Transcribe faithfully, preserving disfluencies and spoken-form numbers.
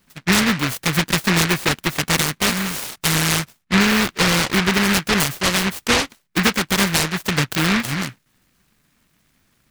Milí dievča, zítra sú niekde sviatky separáta. My ju budeme mať tu na Slovensku. Ide to teraz v auguste do kín.